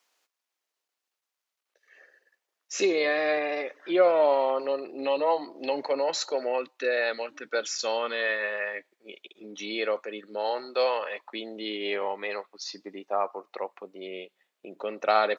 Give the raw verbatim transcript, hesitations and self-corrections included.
Sì, eh, io non, non ho- non conosco molte, molte persone i- in giro per il mondo e quindi ho meno possibilità purtroppo di incontrare